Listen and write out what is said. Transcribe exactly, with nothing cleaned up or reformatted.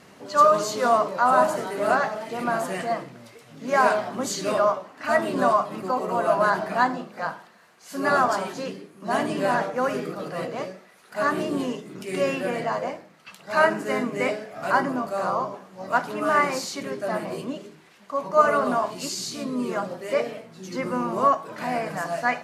調子を合わせてはいけません。いや、むしろ神の御心は何か、すなわち何が良いことで神に受け入れられ完全であるのかをわきまえ知るために、心の一心によって自分を変えなさい。